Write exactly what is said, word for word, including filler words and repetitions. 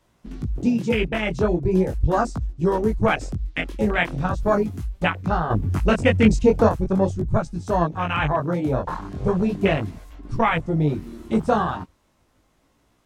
D J Bad Joe will be here. Plus, your request at interactive house party dot com. Let's get things kicked off with the most requested song on iHeartRadio. The Weeknd, Cry For Me. It's on.